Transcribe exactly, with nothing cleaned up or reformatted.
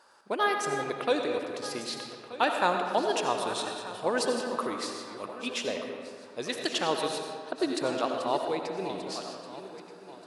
When I examined the clothing of the deceased, I found on the trousers a horizontal crease on each leg, as if the trousers had been turned up halfway to the knees.